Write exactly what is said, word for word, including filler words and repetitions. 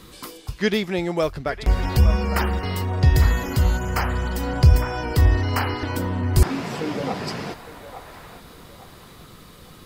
Good evening and welcome back to...